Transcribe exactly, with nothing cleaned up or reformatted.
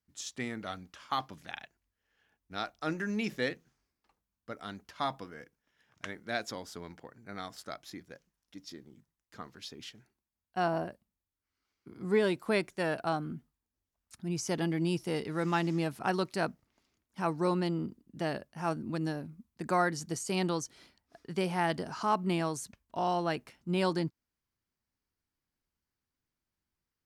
stand on top of that. Not underneath it, but on top of it. I think that's also important. And I'll stop, see if that gets you any conversation. Uh, really quick, the um, when you said underneath it, it reminded me of, I looked up how Roman, the how when the, the guards, the sandals, they had hobnails all like nailed in.